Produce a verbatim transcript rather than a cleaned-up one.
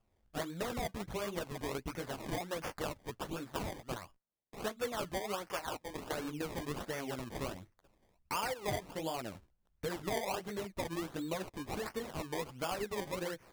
I may not be playing every day because I'm home and stuff between home now. Something I don't want to happen is that you misunderstand what I'm saying. I love Solano. There's no argument that he is the most consistent and most valuable hitter